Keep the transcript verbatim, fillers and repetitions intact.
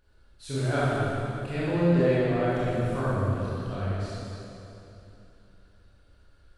Soon after, Campbell and Day arrived to confirm his tidings.